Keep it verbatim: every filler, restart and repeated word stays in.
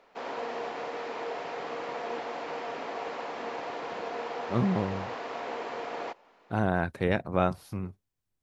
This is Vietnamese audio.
Ồ. À thế ạ, vâng.